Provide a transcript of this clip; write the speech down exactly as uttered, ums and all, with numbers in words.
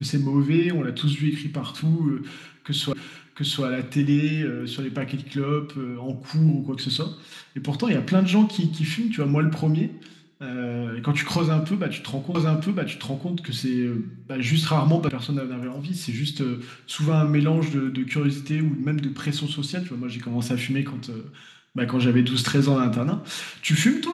C'est mauvais, on l'a tous vu écrit partout, heu, que ce soit que ce soit à la télé, heu, sur les paquets de clopes, heu, en cours ou quoi que ce soit et pourtant il y a plein de gens qui qui fument, tu vois? Moi le premier. Heu et quand tu creuses un peu, bah, tu te rends compte un peu, bah, tu te rends compte que c'est, heu, bah, juste rarement, bah, personne en avait envie. C'est juste, heu, souvent un mélange de de curiosité ou même de pression sociale, tu vois? Moi j'ai commencé à fumer quand, heu, bah, quand j'avais douze treize ans à l'internat. Tu fumes toi?